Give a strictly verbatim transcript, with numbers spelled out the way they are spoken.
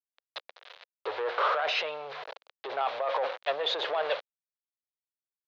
The bear crushing did not buckle, and this is one that